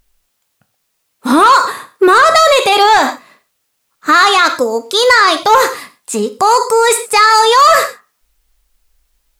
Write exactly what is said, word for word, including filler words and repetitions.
あ、まだ寝てる。早く起きないと遅刻しちゃうよ。